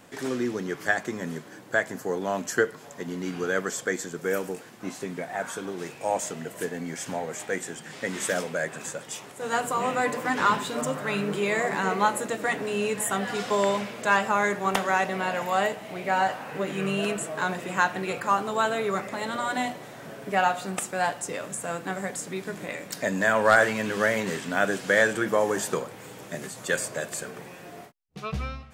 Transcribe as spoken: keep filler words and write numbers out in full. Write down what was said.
Particularly when you're packing and you're packing for a long trip and you need whatever space is available, these things are absolutely awesome to fit in your smaller spaces and your saddlebags and such. So that's all of our different options with rain gear. Um, lots of different needs. Some people die hard, want to ride no matter what. We got what you need. Um, if you happen to get caught in the weather, you weren't planning on it, we got options for that too. So it never hurts to be prepared. And now riding in the rain is not as bad as we've always thought. And it's just that simple.